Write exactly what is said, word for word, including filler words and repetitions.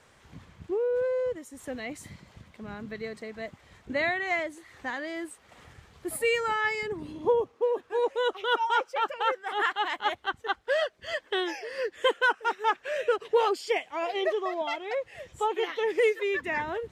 Woo, this is so nice. Come on, videotape it. There it is. That is the sea lion. I thought I tripped over that. Whoa, shit. Uh, into the water. Fucking thirty feet down.